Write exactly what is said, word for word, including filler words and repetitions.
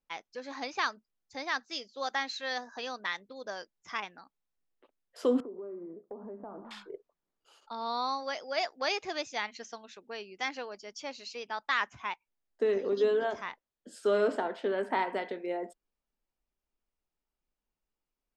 哎，就是很想很想自己做，但是很有难度的菜呢？松鼠桂鱼，我很想吃。哦，我也我也我也特别喜欢吃松鼠桂鱼，但是我觉得确实是一道大菜。对，我觉得所有想吃的菜在这边。